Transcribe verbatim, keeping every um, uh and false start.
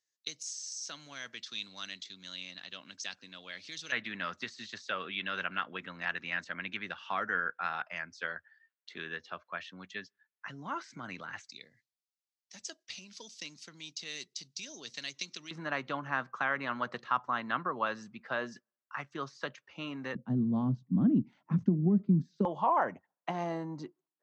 It's somewhere between one and two million. I don't exactly know where. Here's what I do know. This is just so you know that I'm not wiggling out of the answer. I'm going to give you the harder uh, answer to the tough question, which is I lost money last year. That's a painful thing for me to to deal with. And I think the reason that I don't have clarity on what the top line number was is because I feel such pain that I lost money after working so hard. And